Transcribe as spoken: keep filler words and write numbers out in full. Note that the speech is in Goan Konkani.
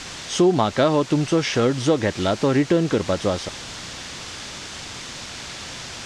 सो म्हाका हो तुमचो शर्ट जो घेतला तो रिटर्न करपाचो आसा.